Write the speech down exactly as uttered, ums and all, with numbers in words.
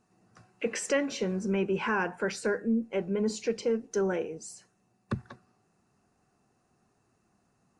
Extensions may be had for certain administrative delays.